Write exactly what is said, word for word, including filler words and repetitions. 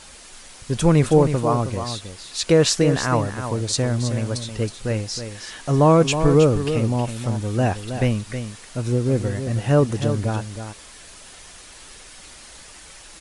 The twenty-fourth of August, scarcely an hour before the ceremony was to take place, a large pirogue came off from the left bank of the river and held the Jangada.